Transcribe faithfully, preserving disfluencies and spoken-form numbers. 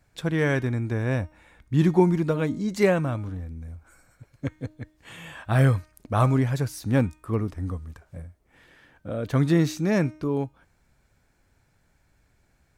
처리해야 되는데 미루고 미루다가 이제야 마무리했네요. 아유, 마무리하셨으면 그걸로 된 겁니다. 예. 어, 정지은 씨는 또